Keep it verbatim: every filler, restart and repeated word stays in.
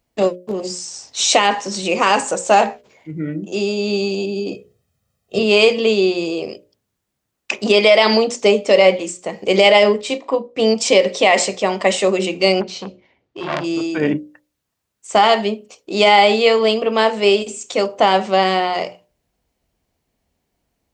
jogos chatos de raça, sabe? Uhum. E, e ele e ele era muito territorialista. Ele era o típico pincher que acha que é um cachorro gigante. E, Sei. sabe? E aí eu lembro uma vez que eu tava